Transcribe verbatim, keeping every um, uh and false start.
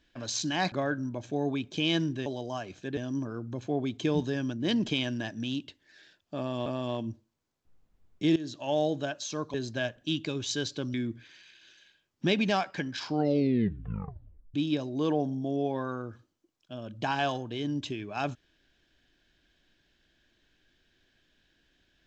a snack garden before we can the life at them, or before we kill them and then can that meat. Um, it is all that circle, is that ecosystem to maybe not control, be a little more uh, dialed into. I've